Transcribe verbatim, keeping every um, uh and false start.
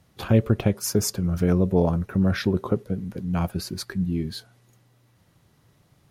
HyperText system available on commercial equipment that novices could use.